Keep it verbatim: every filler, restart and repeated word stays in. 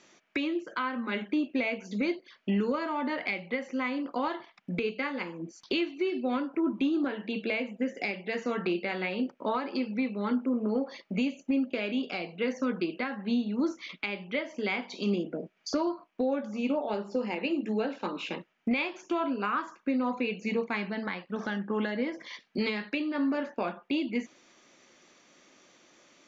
Pins are multiplexed with lower order address line or data lines. If we want to demultiplex this address or data line, or if we want to know this pin carry address or data, we use address latch enable. So port zero also having dual function. Next or last pin of eight zero five one microcontroller is uh, pin number forty. This